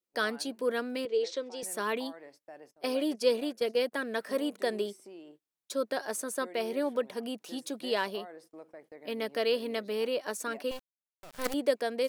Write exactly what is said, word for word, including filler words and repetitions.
कांचीपुरम में रेशम जी साड़ी अहिड़ी जहिड़ी जॻह तां न ख़रीद कंदी, छो त असां सां पहिरियों बि ठगी थी चुकी आहे। इन करे हिन भेरे असां खे ख़रीद कंदे